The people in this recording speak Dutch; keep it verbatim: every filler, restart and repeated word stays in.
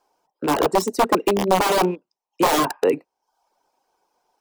Nou, dat is natuurlijk een enorm, ja, ik